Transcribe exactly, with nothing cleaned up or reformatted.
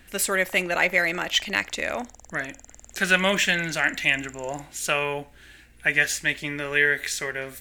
the sort of thing that I very much connect to. Right. Because emotions aren't tangible, so I guess making the lyrics sort of